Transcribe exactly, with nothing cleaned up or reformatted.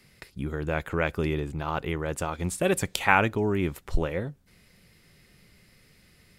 You heard that correctly. It is not a Red Sox. Instead, it's a category of player.